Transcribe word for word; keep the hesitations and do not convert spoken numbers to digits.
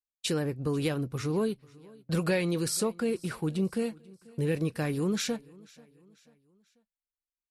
Человек был явно пожилой, другая невысокая и худенькая, наверняка юноша.